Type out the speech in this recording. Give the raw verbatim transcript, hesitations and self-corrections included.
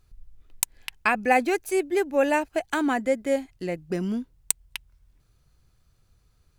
Abladzoti blibo la ƒe amadede le gbemu.